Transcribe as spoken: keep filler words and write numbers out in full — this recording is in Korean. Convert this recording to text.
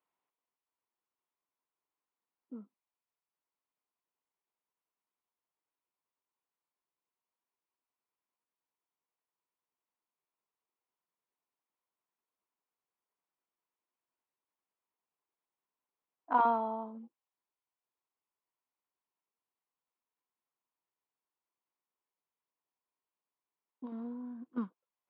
응. 아. 음. 음.